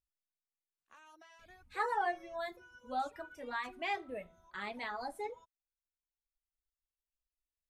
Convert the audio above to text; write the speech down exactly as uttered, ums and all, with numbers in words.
Hello everyone, welcome to Live Mandarin. I'm Allison.